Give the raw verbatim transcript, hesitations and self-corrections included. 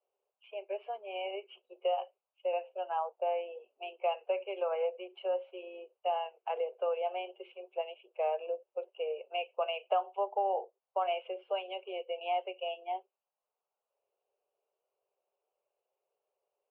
Siempre soñé de chiquita ser astronauta y me encanta que lo hayas dicho así tan aleatoriamente, sin planificarlo, porque me conecta un poco con ese sueño que yo tenía de pequeña.